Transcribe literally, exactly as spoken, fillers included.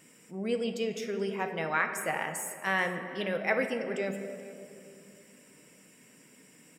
really do truly have no access. Um, you know, everything that we're doing